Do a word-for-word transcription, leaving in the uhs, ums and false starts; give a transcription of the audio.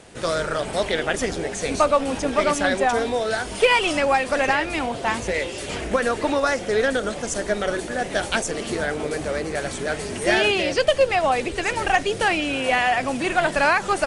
Todo de rojo, que me parece que es un exceso. Un poco mucho, un poco mucho. Sabe mucho de moda. Queda lindo igual el color, a mí me gusta. Sí. Bueno, ¿cómo va este verano? ¿No estás acá en Mar del Plata? ¿Has elegido en algún momento venir a la ciudad de Sí, arte? Yo toco y me voy, ¿viste? Vengo un ratito y a, a cumplir con los trabajos.